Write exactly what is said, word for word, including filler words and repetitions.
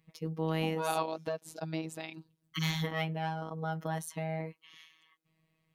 two boys. Wow, that's amazing. I know, Allah bless her.